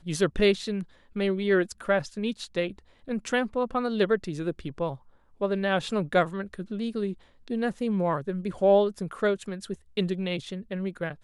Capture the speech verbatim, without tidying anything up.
Usurpation may rear its crest in each state and trample upon the liberties of the people, while the national government could legally do nothing more than behold its encroachments with indignation and regret.